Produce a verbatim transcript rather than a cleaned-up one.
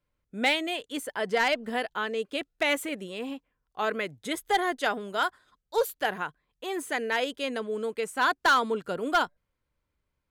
میں نے اس عجائب گھر آنے کے پیسے دیے ہیں، اور میں جس طرح چاہوں گا اس طرح ان صناعی کے نمونوں کے ساتھ تعامل کروں گا!